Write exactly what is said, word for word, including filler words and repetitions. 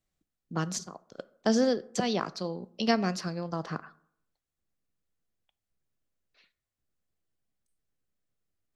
蛮少的，但是在亚洲应该蛮常用到它。